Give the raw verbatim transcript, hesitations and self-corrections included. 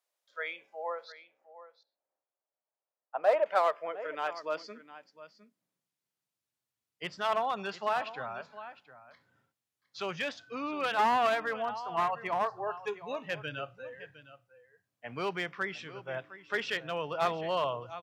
Rainforest. Rainforest. I made a PowerPoint made for tonight's lesson. lesson. It's not on this, flash, not drive. On this flash drive. So just ooh so and ah every once in a while with the artwork that would have been up there. And we'll be appreciative of that. Appreciate Noah. I love